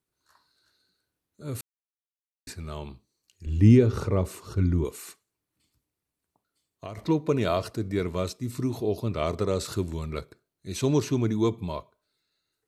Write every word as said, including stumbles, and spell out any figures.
Sy naam, Leegraf geloof. Hardklop aan die agterdeur was die vroegoggend harder as gewoonlik, en sommer so met die oopmaak.